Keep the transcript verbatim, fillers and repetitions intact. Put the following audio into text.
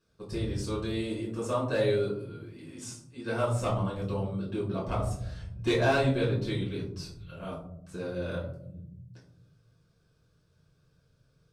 Och tidigt, så det intressanta är ju i, i det här sammanhanget om dubbla pass. Det är ju väldigt tydligt att eh,